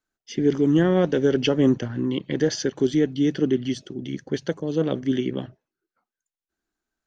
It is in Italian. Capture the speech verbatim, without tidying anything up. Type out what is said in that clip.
Si vergognava d'aver già vent'anni e d'esser così addietro degli studi, questa cosa l'avviliva.